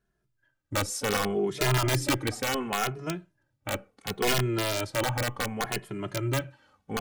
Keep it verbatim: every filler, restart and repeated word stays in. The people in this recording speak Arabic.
بس لو شلنا ميسي وكريستيانو من المعادلة هت... هتقول ان صلاح رقم واحد في المكان ده.